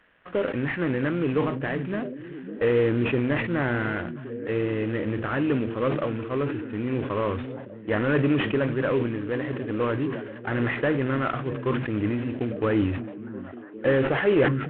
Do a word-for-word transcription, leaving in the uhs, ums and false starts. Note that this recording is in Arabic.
اكتر ان احنا ننمي اللغة بتاعتنا، آه، مش ان احنا آه، ن- نتعلم وخلاص او نخلص السنين وخلاص. يعني انا دي مشكلة كبيرة قوي بالنسبة لي، حتة اللغة دي انا محتاج ان انا اخد كورس انجليزي يكون كويس. آه، صحيح.